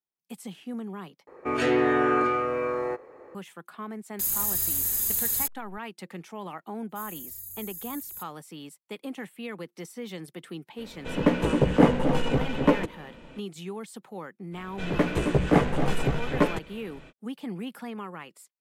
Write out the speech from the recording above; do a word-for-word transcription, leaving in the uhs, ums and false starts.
It's a human right. Push for common sense policies to protect our right to control our own bodies and against policies that interfere with decisions between patients and doctors. Planned Parenthood needs your support now more. With supporters like you, we can reclaim our rights